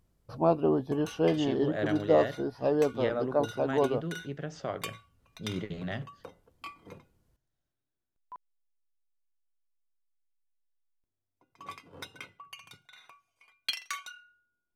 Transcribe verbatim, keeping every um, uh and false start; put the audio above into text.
Рассматривать решения e era mulher e ela alugou pro marido e pra sogra irem, né?